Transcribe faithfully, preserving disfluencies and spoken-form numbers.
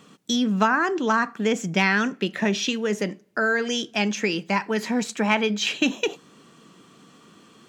Yvonne locked this down because she was an early entry. That was her strategy.